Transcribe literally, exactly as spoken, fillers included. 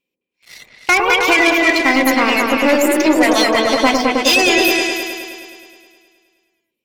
Five mechanics returns home, proposes to Willow what the question is.